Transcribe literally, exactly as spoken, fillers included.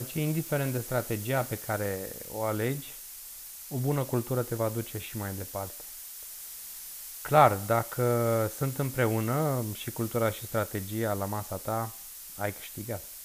Deci, indiferent de strategia pe care o alegi, o bună cultură te va duce și mai departe. Clar, dacă sunt împreună și cultura și strategia la masa ta, ai câștigat.